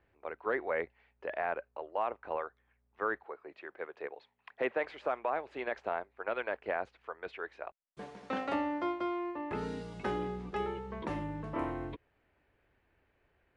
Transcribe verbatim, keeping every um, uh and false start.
but a great way to add a lot of color very quickly to your pivot tables. Hey, thanks for stopping by. We'll see you next time for another netcast from Mister Excel.